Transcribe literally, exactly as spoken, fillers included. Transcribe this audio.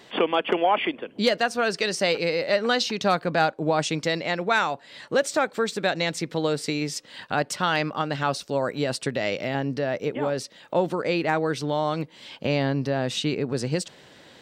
so much in Washington. Yeah, that's what I was going to say, unless you talk about Washington. And wow, let's talk first about Nancy Pelosi's uh, time on the House floor yesterday. And uh, it yeah. was over eight hours long, and uh, she it was a history.